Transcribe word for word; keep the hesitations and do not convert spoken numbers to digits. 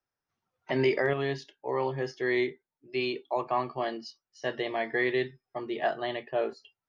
In the earliest oral history, the Algonquins said they migrated from the Atlantic coast.